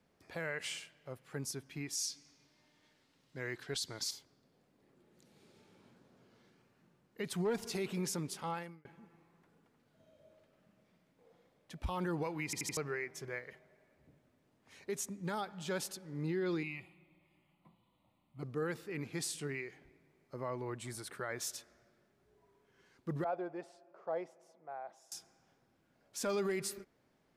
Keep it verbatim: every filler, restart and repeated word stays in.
Parish of Prince of Peace, Merry Christmas. It's worth taking some time to ponder what we celebrate today. It's not just merely the birth in history of our Lord Jesus Christ, but rather this Christ's Mass celebrates